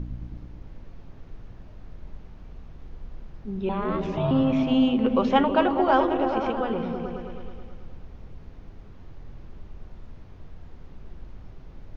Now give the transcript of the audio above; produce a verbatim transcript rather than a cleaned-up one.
Ya, sí, sí. lo- O sea, nunca lo he jugado, pero sí sé cuál es.